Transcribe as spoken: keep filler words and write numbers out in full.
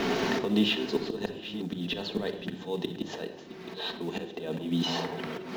conditions also have to be just right before they decide to have their babies.